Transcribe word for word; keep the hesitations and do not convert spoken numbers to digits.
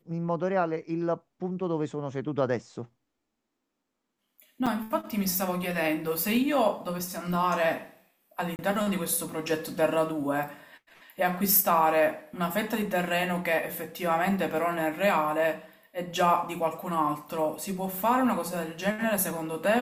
in modo reale il punto dove sono seduto adesso. No, infatti mi stavo chiedendo se io dovessi andare all'interno di questo progetto Terra due e acquistare una fetta di terreno che effettivamente però nel reale è già di qualcun altro, si può fare una cosa del genere secondo te